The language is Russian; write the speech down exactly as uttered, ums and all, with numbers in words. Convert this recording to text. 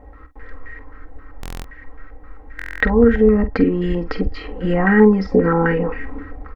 Что же ответить, я не знаю.